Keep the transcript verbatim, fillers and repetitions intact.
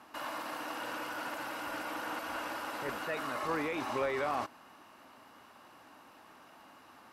Had taken the three eighths blade off.